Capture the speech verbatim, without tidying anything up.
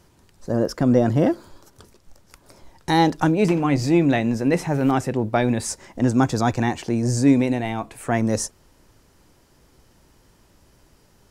So let's come down here. And I'm using my zoom lens, and this has a nice little bonus in as much as I can actually zoom in and out to frame this.